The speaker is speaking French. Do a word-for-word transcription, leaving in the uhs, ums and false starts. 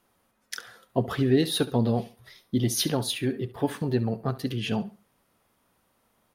En privé, cependant, il est silencieux et profondément intelligent.